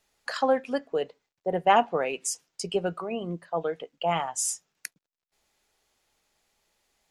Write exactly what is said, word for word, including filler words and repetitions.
colored liquid that evaporates to give a green colored gas.